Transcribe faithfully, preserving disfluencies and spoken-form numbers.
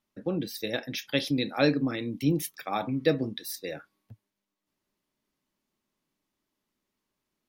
Bundeswehr entsprechen den allgemeinen Dienstgraden der Bundeswehr.